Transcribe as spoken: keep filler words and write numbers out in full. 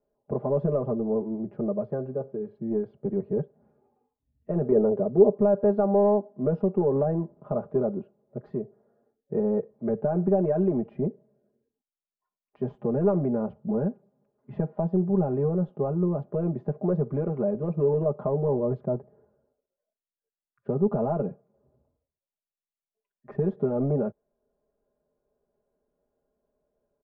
Προφανώς έλαβαν το Μιτσό να πάσει, αν ήταν στις ίδιες περιοχές. Δεν πήγαιναν κάπου, απλά έπαιζαν μόνο μέσω του online χαρακτήρα τους. Ε, μετά πήγαν οι άλλοι Μιτσοί και στον ένα μήνα, ας πούμε, είχε φάση που λαλεί ο ένας στο άλλο, ας πούμε, εμπιστεύκουμε σε πλήρως, δηλαδή, τώρα στο το account μου να μου κάνεις κάτι. Και του καλά ρε. Ξέρεις, στον ένα μήνα